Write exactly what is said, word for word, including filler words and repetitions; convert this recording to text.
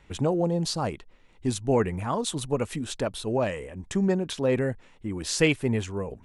was no one in sight. His boarding house was but a few steps away, and two minutes later he was safe in his room.